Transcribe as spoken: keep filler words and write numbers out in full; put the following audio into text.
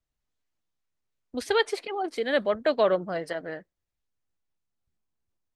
বুঝতে পারছিস কি বলছি? না বড্ড গরম হয়ে যাবে।